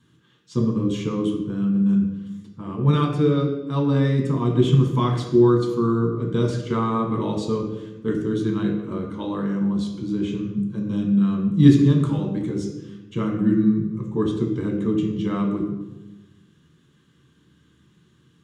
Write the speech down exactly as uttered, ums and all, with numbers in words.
some of those shows with them. And then uh, went out to L A to audition with Fox Sports for a desk job, but also their Thursday night uh, caller analyst position. And then um, E S P N called because John Gruden, of course, took the head coaching job with